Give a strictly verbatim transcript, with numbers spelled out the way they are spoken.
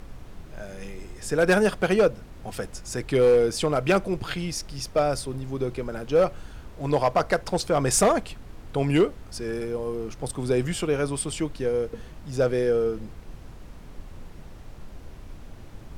Euh, c'est la dernière période, en fait. C'est que si on a bien compris ce qui se passe au niveau de Hockey Manager, on n'aura pas quatre transferts, mais cinq. Tant mieux. C'est, euh, je pense que vous avez vu sur les réseaux sociaux qu'ils euh, avaient... Euh,